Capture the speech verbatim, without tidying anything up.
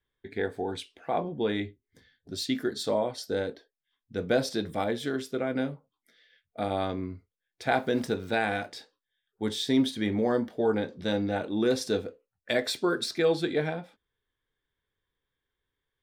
care for is probably the secret sauce that the best advisors that I know um, tap into that, which seems to be more important than that list of expert skills that you have.